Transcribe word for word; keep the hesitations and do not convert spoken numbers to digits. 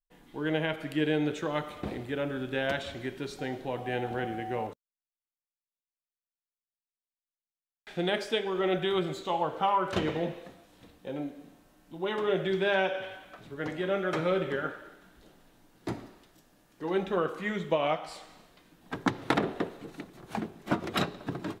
We're gonna have to get in the truck and get under the dash and get this thing plugged in and ready to go. The next thing we're gonna do is install our power cable. And the way we're gonna do that is we're gonna get under the hood here, go into our fuse box,